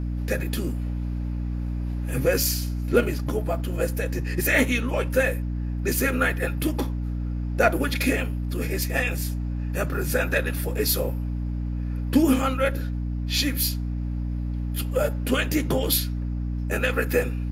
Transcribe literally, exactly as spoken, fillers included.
thirty-two. And verse, let me go back to verse thirty. He said, he lodged there the same night and took that which came to his hands and presented it for Esau. Two hundred sheep, uh, twenty goats, and everything.